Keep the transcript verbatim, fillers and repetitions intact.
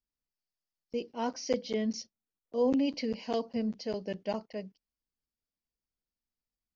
The oxygen's only to help him till the doctor